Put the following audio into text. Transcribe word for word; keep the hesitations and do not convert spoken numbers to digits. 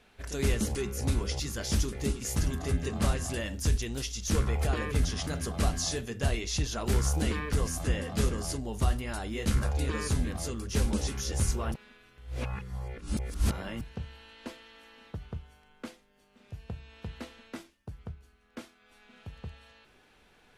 To jest być z miłości zaszczuty i strutym tym bajzlem codzienności człowiek, ale większość na co patrzy wydaje się żałosne i proste do rozumowania, jednak nie rozumiem co ludziom oczy przesłania.